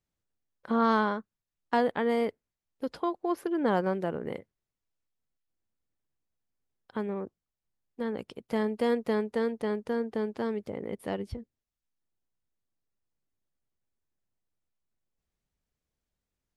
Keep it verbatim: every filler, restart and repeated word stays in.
ああ、あ、あれ、投稿するならなんだろうね。あの、なんだっけ、タンタンタンタンタンタンタンタンみたいなやつあるじゃん。